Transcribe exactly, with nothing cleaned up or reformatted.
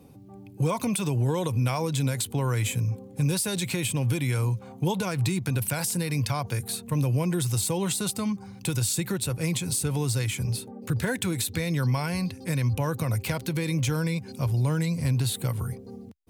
Welcome to the world of knowledge and exploration. In this educational video, we'll dive deep into fascinating topics, from the wonders of the solar system to the secrets of ancient civilizations. Prepare to expand your mind and embark on a captivating journey of learning and discovery.